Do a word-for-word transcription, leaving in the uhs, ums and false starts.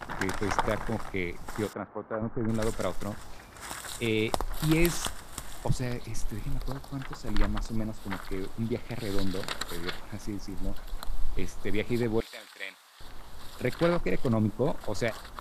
que puede estar como que yo transportándote de un lado para otro. Eh, y es, o sea, este, déjenme acuerdo cuánto salía más o menos como que un viaje redondo, así decirlo, este, viaje y de vuelta en el tren. Recuerdo que era económico, o sea,